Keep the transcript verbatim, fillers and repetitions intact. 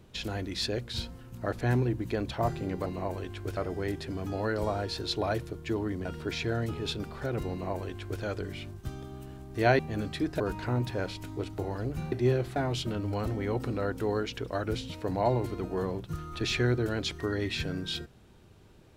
ninety-six, our family began talking about knowledge without a way to memorialize his life of jewelry making for sharing his incredible knowledge with others. The idea in a two thousand contest was born. The idea of two thousand one, we opened our doors to artists from all over the world to share their inspirations.